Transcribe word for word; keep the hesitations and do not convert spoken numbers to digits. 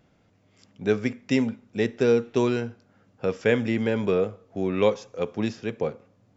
the victim later told her family member who lodged a police report